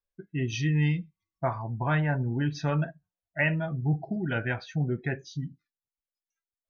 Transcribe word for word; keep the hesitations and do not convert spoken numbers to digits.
est gêné par Brian Wilson aime beaucoup la version de Katy.